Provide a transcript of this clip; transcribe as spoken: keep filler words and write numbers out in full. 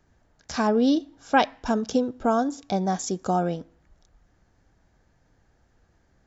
Curry Fried Pumpkin Prawns and Nasi Goreng